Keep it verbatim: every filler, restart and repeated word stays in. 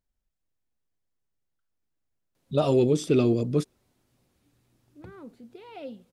لا هو بص، لو هتبص. No, today.